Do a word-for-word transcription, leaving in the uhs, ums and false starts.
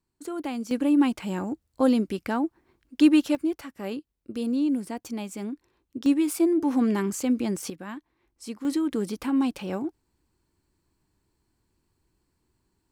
जिगुजौ दाइनजिब्रै मायथाइयाव अलिम्पिकआव गिबिखेबनि थाखाय बेनि नुजाथिनायजों गिबिसिन बुहुमनां चेम्पियनशिपआ जिगुजौ द'जिथाम मायथाइयाव